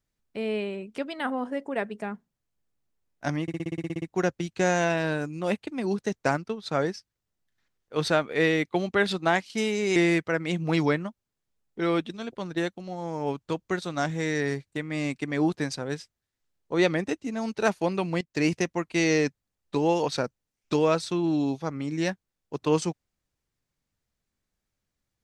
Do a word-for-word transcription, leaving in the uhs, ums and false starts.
Eh, ¿qué opinas vos de Kurapika? A mí Kurapika no es que me guste tanto, ¿sabes? O sea, eh, como personaje eh, para mí es muy bueno, pero yo no le pondría como top personajes que me, que me gusten, ¿sabes? Obviamente tiene un trasfondo muy triste porque todo, o sea, toda su familia o todo su